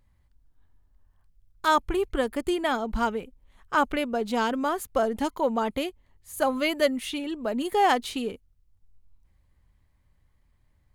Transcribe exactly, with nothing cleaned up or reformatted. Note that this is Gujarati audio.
આપણી પ્રગતિના અભાવે આપણે બજારમાં સ્પર્ધકો માટે સંવેદનશીલ બની ગયા છીએ.